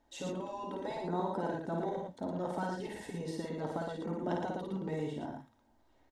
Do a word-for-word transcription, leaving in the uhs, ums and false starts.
Time do, do Mengão, cara. Tamo, tamo na fase difícil aí, na fase de grupo, mas tá tudo bem já.